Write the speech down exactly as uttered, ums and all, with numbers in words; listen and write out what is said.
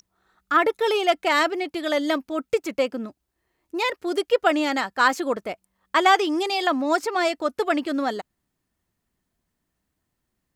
അടുക്കളയിലെ കാബിനറ്റുകളെല്ലാം പൊട്ടിച്ചിട്ടേക്കുന്നു. ഞാൻ പുതുക്കിപ്പണിയാനാ കാശ് കൊടുത്തേ, അല്ലാതെ ഇങ്ങനെയുള്ള മോശമായ കൊത്തുപണിക്കൊന്നുമല്ല!